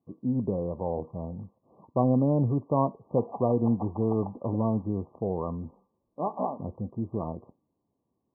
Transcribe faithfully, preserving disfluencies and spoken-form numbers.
eBay of all things, by a man who thought such writing deserved a larger forum. I think he's right.